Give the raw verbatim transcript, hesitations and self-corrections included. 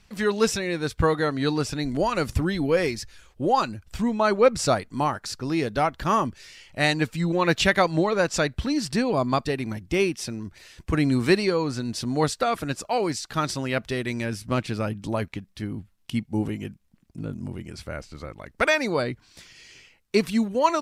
If you're listening to this program, you're listening one of three ways. One, through my website, mark scalia dot com. And if you want to check out more of that site, please do. I'm updating my dates and putting new videos and some more stuff. And it's always constantly updating as much as I'd like it to keep moving it, not moving as fast as I'd like. But anyway, if you want to